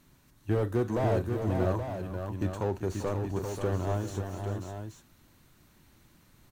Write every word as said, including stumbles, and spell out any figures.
You're a good lad, you know, he told his son with stern eyes.